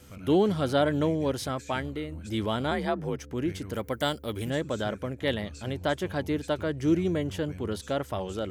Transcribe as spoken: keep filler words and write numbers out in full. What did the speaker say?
दोन हजार णव वर्सा पांडेन दीवाना ह्या भोजपुरी चित्रपटांत अभिनय पदार्पण केलें आनी ताचे खातीर ताका ज्युरी मेन्शन पुरस्कार फावो जालो.